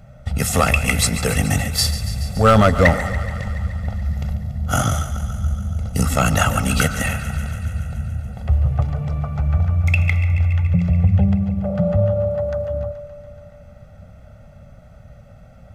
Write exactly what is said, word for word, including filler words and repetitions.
Your flight leaves in thirty minutes. Where am I going? Uh, you'll find out when you get there.